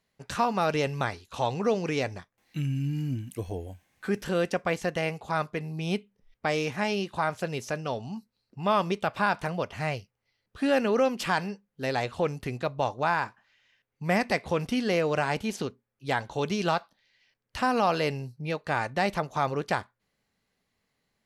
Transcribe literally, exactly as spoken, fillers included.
เข้ามาเรียนใหม่ของโรงเรียนอ่ะอืมโอ้โหคือเธอจะไปแสดงความเป็นมิตรไปให้ความสนิทสนมมอบมิตรภาพทั้งหมดให้เพื่อนร่วมชั้นหลายๆคนถึงกับบอกว่าแม้แต่คนที่เลวร้ายที่สุดอย่างโคดี้ลอตถ้าลอเรนมีโอกาสได้ทำความรู้จัก